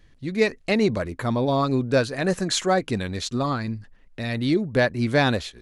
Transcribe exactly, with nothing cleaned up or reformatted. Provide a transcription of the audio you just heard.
You get anybody come along who does anything striking in this line, and you bet he vanishes.